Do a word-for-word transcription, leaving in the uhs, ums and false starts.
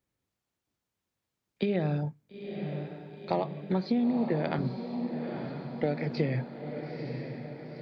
Iya. Kalau Masnya ini udah anu, udah kerja ya?